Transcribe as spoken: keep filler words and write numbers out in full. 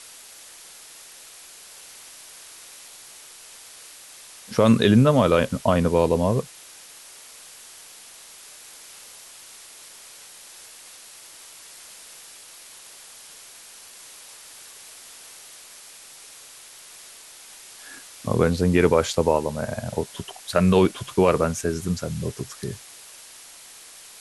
Şu an elinde mi hala aynı bağlama abi? Ama bence sen geri başla bağlamaya ya. O tutku, sende o tutku var, ben sezdim sende o tutkuyu.